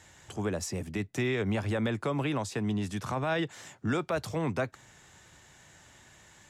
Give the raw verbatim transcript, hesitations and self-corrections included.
Trouver la C F D T, Myriam El Khomri, l'ancienne ministre du Travail, le patron d'Ac...